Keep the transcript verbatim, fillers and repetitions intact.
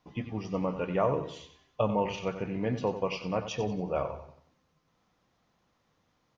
Tipus de materials amb els requeriments del personatge o model.